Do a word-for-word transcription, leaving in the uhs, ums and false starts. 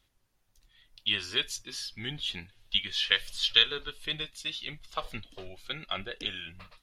Ihr Sitz ist München, die Geschäftsstelle befindet sich in Pfaffenhofen an der Ilm.